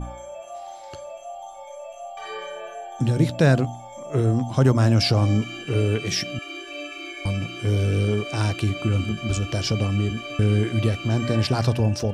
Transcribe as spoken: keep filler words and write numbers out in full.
Ugye a Richter ö, hagyományosan ö, és ö, áll ki különböző társadalmi ö, ügyek mentén, és láthatóan